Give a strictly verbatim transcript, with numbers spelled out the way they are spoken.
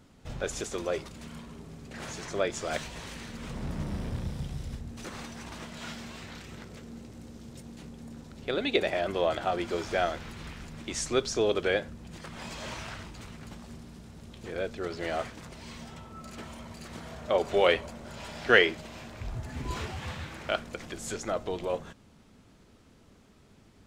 That's just a light. It's just a light slack. Okay, let me get a handle on how he goes down. He slips a little bit. Yeah, that throws me off. Oh boy. Great. This does not bode well.